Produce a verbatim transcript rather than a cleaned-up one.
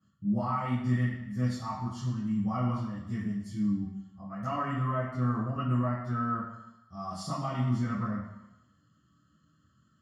why didn't this opportunity, why wasn't it given to a minority director, a woman director, uh, somebody who's going to bring